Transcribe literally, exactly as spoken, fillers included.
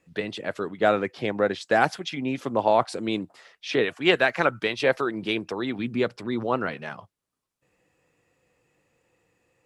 bench effort we got out of Cam Reddish. That's what you need from the Hawks. I mean, shit, if we had that kind of bench effort in game three, we'd be up three one right now.